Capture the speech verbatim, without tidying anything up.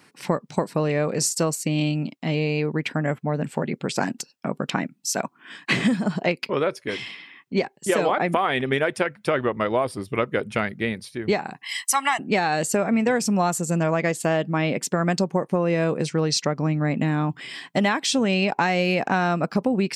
for portfolio is still seeing a return of more than forty percent over time. So like, well, that's good. Yeah. Yeah. So well, I'm, I'm fine. I mean, I talk, talk about my losses, but I've got giant gains too. Yeah. So I'm not, yeah. So, I mean, there are some losses in there. Like I said, my experimental portfolio is really struggling right now. And actually I, um, a couple weeks